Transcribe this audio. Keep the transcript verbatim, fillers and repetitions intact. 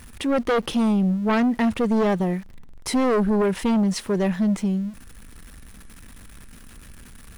Afterward there came, one after the other, two who were famous for their hunting.